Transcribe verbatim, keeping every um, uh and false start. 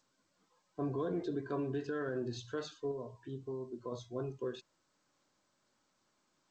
I'm going to become bitter and distrustful of people because one person.